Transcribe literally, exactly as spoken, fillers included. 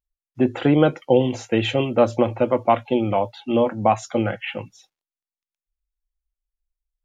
The TriMet-owned station does not have a parking lot nor bus connections.